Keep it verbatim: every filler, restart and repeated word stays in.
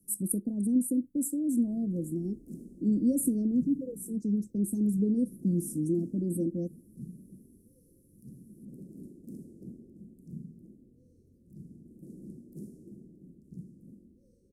você trazendo sempre pessoas novas, né? E, e assim, é muito interessante a gente pensar nos benefícios, né? Por exemplo,